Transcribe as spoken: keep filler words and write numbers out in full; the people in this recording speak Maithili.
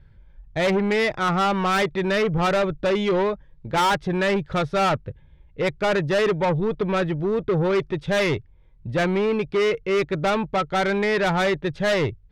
एहिमे अहाँ माटि नहि भरब तैओ गाछ नहि खसत, एकर जड़ि बहुत मजबूत होइत छै, जमीनके एकदम पकड़ने रहैत छै।